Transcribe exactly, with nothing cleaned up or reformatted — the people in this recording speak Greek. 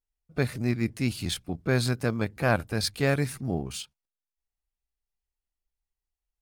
παιχνίδι τύχης που παίζεται με κάρτες και αριθμούς.